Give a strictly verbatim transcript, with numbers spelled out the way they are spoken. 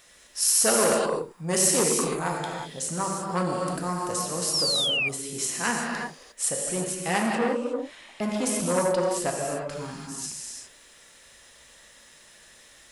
So, Monsieur Courage has not honored Countess Rostova with his hand, said Prince Andrew, and he snorted several times.